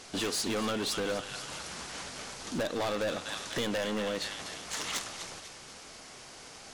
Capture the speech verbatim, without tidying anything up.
You'll see, you'll notice that uh, that a lot of that thinned down anyways.